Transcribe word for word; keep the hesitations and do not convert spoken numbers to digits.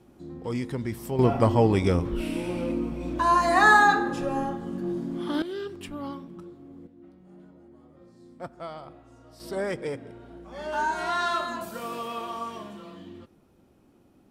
Or you can be full of the Holy Ghost. I am drunk. I am drunk. Say it. I am drunk.